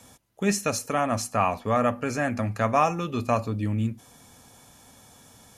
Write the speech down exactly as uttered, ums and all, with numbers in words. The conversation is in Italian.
Questa strana statua rappresenta un cavallo dotato di un